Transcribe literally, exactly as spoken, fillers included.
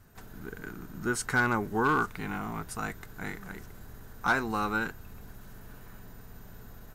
this kind of work, you know. It's like I, I I love it.